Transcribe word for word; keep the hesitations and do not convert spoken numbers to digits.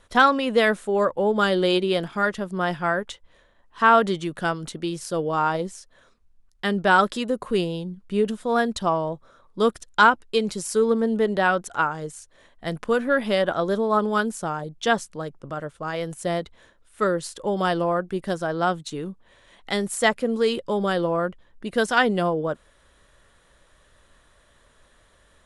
Tell me, therefore, O my lady and heart of my heart, how did you come to be so wise?" And Balki the queen, beautiful and tall, looked up into Suleiman bin Daud's eyes, and put her head a little on one side, just like the butterfly, and said, "First, O my lord, because I loved you, and secondly, O my lord, because I know what